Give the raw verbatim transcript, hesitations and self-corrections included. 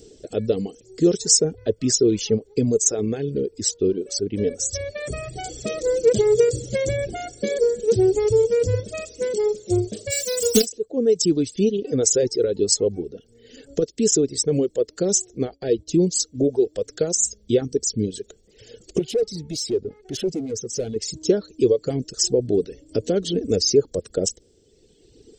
Адама Кертиса, описывающим эмоциональную историю современности. Нас легко найти в эфире и на сайте Радио Свобода. Подписывайтесь на мой подкаст на iTunes, Google Podcasts, Яндекс.Мьюзик. Включайтесь в беседу, пишите мне в социальных сетях и в аккаунтах Свободы, а также на всех подкастах.